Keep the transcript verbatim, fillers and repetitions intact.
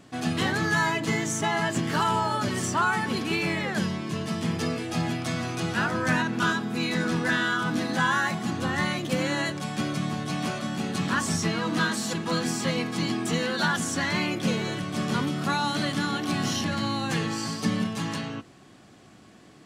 And like this has a call that's hard to hear. I wrap my fear around me like a blanket. I sail my ship of safety till I sank it. I'm crawling on your shores.